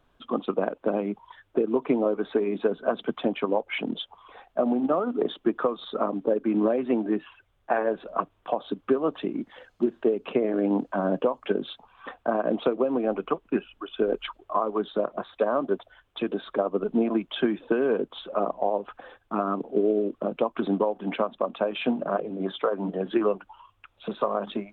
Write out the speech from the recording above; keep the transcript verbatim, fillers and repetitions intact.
consequence of that, they, they're looking overseas as, as potential options. And we know this because um, they've been raising this as a possibility with their caring uh, doctors. Uh, and so when we undertook this research, I was uh, astounded to discover that nearly two-thirds uh, of um, all uh, doctors involved in transplantation uh, in the Australian New Zealand Society